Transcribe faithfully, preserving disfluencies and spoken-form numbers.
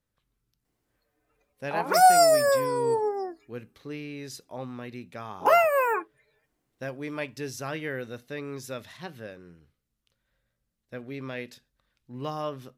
that everything we do would please Almighty God, that we might desire the things of heaven, that we might love